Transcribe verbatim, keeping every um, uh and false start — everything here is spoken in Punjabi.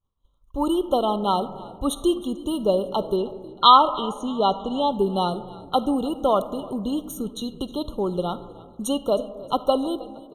ਪੂਰੀ ਤਰ੍ਹਾਂ ਨਾਲ ਪੁਸ਼ਟੀ ਕੀਤੇ ਗਏ ਅਤੇ ਆਰ ਏ ਸੀ ਯਾਤਰੀਆਂ ਦੇ ਨਾਲ ਅਧੂਰੇ ਤੌਰ 'ਤੇ ਉਡੀਕ ਸੂਚੀ ਟਿਕਟ ਹੋਲਡਰਾਂ ਜੇਕਰ ਇਕੱਲੇ